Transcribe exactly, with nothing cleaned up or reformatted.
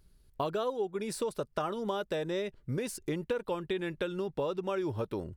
અગાઉ ઓગણીસસો સત્તાણુંમાં તેને મિસ ઇન્ટરકોન્ટિનેન્ટલનું પદ મળ્યું હતું.